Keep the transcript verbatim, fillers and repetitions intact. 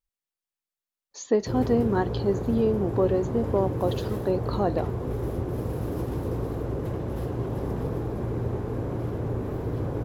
ستاد مرکزی مبارزه با قاچاق کالا